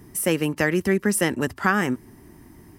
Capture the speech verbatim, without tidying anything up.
saving thirty-three percent with Prime.